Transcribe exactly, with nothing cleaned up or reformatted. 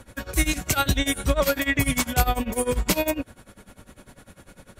काली गोरड़ी लामो घूम